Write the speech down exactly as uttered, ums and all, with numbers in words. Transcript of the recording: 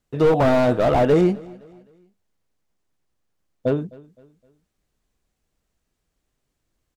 tôi mà gỡ lại đi. Ừ.